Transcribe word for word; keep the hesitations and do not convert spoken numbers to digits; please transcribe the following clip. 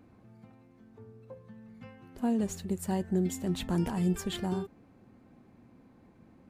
Toll, dass du dir Zeit nimmst, entspannt einzuschlafen.